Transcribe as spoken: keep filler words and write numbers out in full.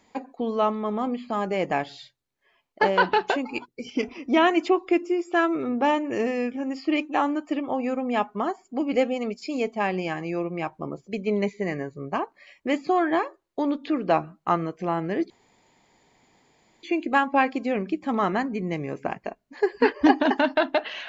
kullanmama müsaade eder. Eee, çünkü yani çok kötüysem ben, eee, hani, sürekli anlatırım, o yorum yapmaz. Bu bile benim için yeterli yani yorum yapmaması. Bir dinlesin en azından ve sonra unutur da anlatılanları. Çünkü ben fark ediyorum ki tamamen dinlemiyor zaten.